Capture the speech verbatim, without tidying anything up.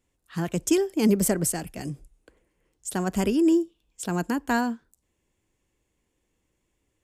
Hal kecil yang dibesar-besarkan. Selamat hari ini, selamat Natal.